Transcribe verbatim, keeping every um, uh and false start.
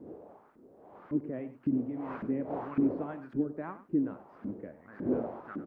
Okay, can you give me an example of when these signs has worked out? Cannot. Okay.